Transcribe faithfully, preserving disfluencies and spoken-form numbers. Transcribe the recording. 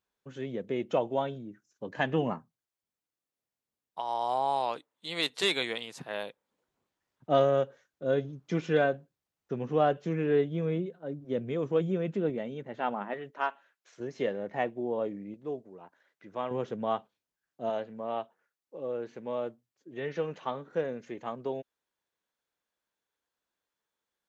同时也被赵光义所看中了。哦，因为这个原因才，呃呃，就是怎么说啊？就是因为呃，也没有说因为这个原因才杀马，还是他词写的太过于露骨了。比方说什么，呃，什么，呃，什么人生长恨水长东。